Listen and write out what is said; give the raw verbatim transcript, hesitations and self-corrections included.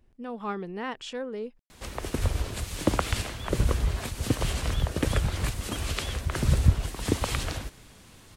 No harm in that, surely.